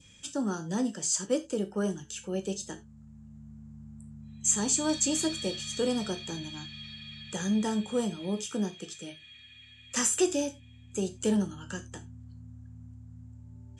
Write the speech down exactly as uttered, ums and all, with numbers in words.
人が何か喋ってる声が聞こえてきた。最初は小さくて聞き取れなかったんだが、だんだん声が大きくなってきて、助けてって言ってるのが分かった。